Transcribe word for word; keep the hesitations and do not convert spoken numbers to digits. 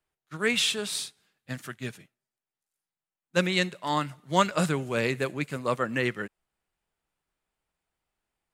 gracious and forgiving. Let me end on one other way that we can love our neighbor.